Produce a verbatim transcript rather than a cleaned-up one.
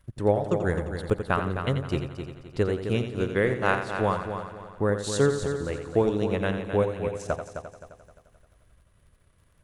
through all the rooms, but found them empty, till they came to the very last one, where a serpent lay coiling and uncoiling itself.